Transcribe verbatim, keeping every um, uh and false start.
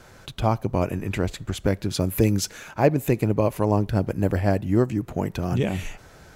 to talk about and interesting perspectives on things I've been thinking about for a long time, but never had your viewpoint on. Yeah.